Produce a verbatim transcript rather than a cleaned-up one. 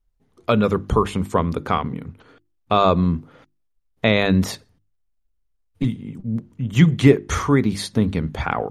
another person from the commune. Um, and you get pretty stinking powerful.